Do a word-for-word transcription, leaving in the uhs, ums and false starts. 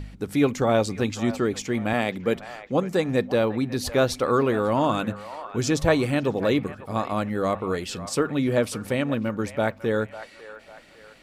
the field trials and things you do through Extreme Ag. But one thing that uh, we discussed earlier on was just how you handle the labor uh, on your operation. Certainly you have some family members back there.